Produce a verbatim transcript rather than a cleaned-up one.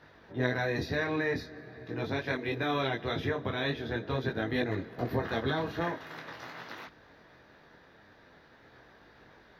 Y agradecerles que nos hayan brindado la actuación, para ellos entonces también un, un fuerte aplauso.